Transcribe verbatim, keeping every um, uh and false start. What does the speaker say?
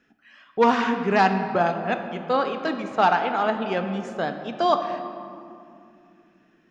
Wah, grand banget gitu, itu disuarain oleh Liam Neeson. Itu